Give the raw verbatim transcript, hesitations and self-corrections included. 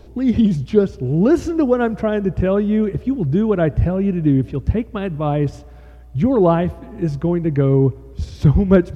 please just listen to what I'm trying to tell you. If you will do what I tell you to do, if you'll take my advice, your life is going to go so much